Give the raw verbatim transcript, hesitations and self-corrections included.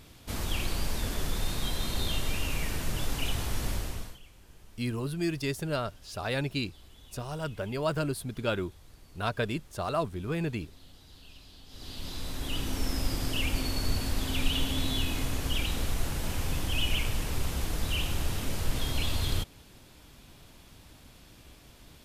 ఈరోజు మీరు చేసిన సాయానికి చాలా ధన్యవాదాలు స్మిత్ గారూ. నాకది చాలా విలువైనది!